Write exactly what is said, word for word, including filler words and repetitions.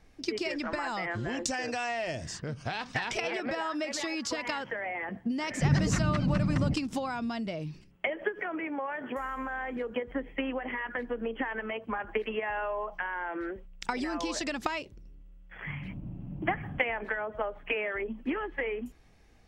You Can You Bell. Wu-Tang ass. Can You Bell. Make sure you check out next episode. What are we looking for on Monday? It's just going to be more drama. You'll get to see what happens with me trying to make my video. Um, are you, you know, and Keisha going to fight? That damn girl's so scary. You'll see.